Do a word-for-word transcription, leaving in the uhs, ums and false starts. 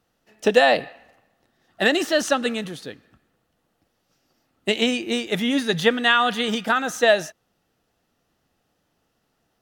today. And then he says something interesting. He, he, if you use the gym analogy, he kind of says,